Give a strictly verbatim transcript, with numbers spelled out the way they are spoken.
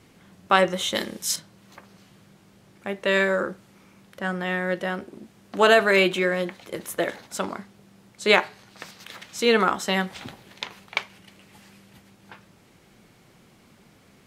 by the shins. Right there, or down there, or down, whatever age you're in, it's there somewhere. So yeah, see you tomorrow, Sam.